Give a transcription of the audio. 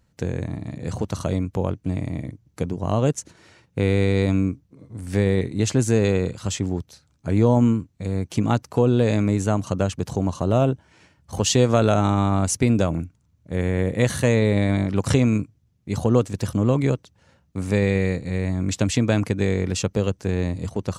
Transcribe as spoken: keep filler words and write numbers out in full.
איכות החיים פה על פני כדור הארץ, ויש לזה חשיבות. היום כמעט כל מיזם חדש בתחום החלל חושב על הספין דאון, איך לוקחים יכולות וטכנולוגיות ומשתמשים בהם כדי לשפר את איכות החיים.